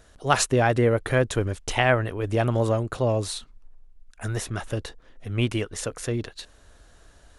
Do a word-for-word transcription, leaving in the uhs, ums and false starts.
At last the idea occurred to him of tearing it with the animal's own claws, and this method immediately succeeded.